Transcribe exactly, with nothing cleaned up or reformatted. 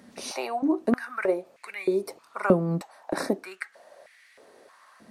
Lliw yng Nghymru gwneud rownd ychydig.